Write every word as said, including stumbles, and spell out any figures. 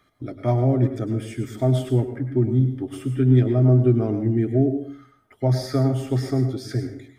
La parole est à Monsieur François Pupponi, pour soutenir l'amendement numéro trois cent soixante-cinq.